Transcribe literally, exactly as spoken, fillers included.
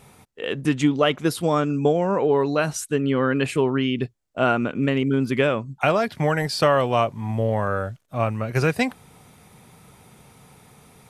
did you like this one more or less than your initial read um, many moons ago? I liked Morningstar a lot more on my, because I think